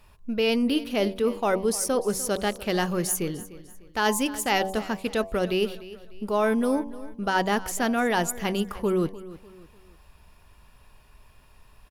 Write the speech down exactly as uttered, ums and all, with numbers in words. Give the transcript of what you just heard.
Bandy খেলটো সৰ্বোচ্চ উচ্চতাত খেলা হৈছিল, তাজিক স্বায়ত্তশাসিত প্ৰদেশ গৰ্নো বাদাখছানৰ ৰাজধানী খোৰুত।